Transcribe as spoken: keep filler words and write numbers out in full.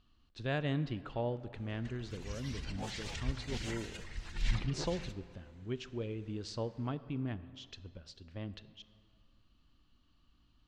To that end he called the commanders that were under him to a council of war, and consulted with them which way the assault might be managed to the best advantage.